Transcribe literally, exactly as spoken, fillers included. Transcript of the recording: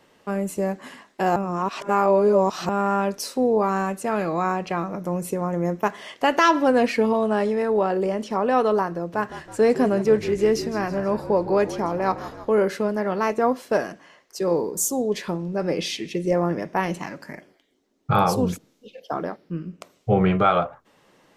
放一些呃辣油油啊、醋啊、酱油啊这样的东西往里面拌。但大部分的时候呢，因为我连调料都懒得拌，所以可能就直接去买那种火锅调料，或者说那种辣椒粉，就速成的美食，直接往里面拌一下就可以了。啊，我素食调料，嗯。我明白了。